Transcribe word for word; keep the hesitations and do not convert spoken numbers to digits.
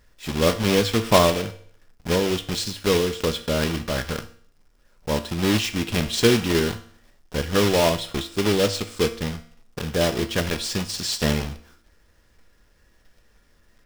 She loved me as her father, nor was Missus Villars less valued by her, while to me she became so dear that her loss was little less afflicting than that which I have since sustained.